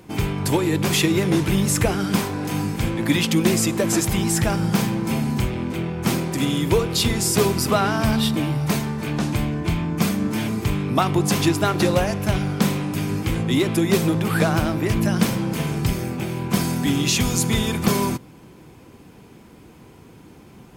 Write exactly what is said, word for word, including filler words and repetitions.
Tvoje duše je mi blízká, když tu nejsi, tak se stýská. Tví oči jsou zvláštní, mám pocit, že znám tě léta, je to jednoduchá věta. Píšu sbírku